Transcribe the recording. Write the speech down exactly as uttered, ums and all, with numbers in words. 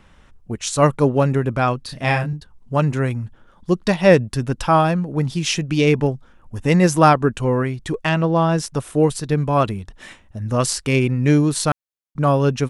which Sarka wondered about and, wondering, looked ahead to the time when he should be able, within his laboratory, to analyze the force it embodied, and thus gain new scientific knowledge of